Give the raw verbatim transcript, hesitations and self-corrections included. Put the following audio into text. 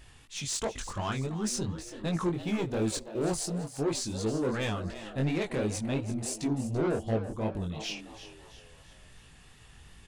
She stopped crying and listened, and could hear those awesome voices all around, and the echoes made them still more hobgoblinish.